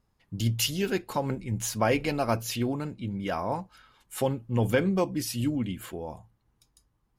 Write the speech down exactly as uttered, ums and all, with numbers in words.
Die Tiere kommen in zwei Generationen im Jahr von November bis Juli vor.